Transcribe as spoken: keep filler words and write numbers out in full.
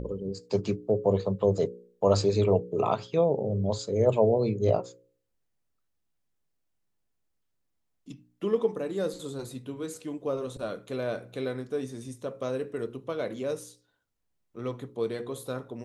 por este tipo, por ejemplo, de, por así decirlo, plagio o no sé, robo de ideas. Y tú lo comprarías, o sea, si tú ves que un cuadro, o sea, que la, que la neta dices sí está padre, pero tú pagarías lo que podría costar como